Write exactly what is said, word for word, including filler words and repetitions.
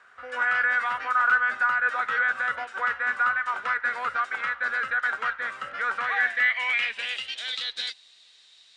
Mujeres, vamos a reventar, esto aquí vente con fuerte, dale más fuerte, goza mi gente del se me suelte, yo soy el D O S, el que te...